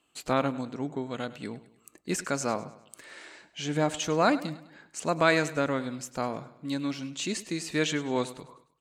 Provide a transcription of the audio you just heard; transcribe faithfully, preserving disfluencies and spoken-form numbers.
старому другу воробью и сказала: «Живя в чулане, слаба я здоровьем стала, мне нужен чистый и свежий воздух.